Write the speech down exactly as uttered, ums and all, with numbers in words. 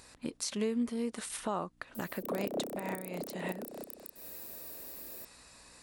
It loomed through the fog like a great barrier to hope.